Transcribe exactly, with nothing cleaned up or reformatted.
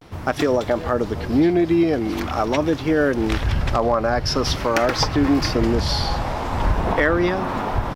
I feel like I'm part of the community and I love it here, and I want access for our students in this area.